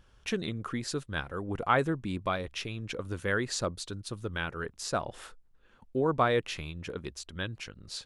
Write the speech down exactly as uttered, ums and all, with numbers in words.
Such an increase of matter would either be by a change of the very substance of the matter itself, or by a change of its dimensions.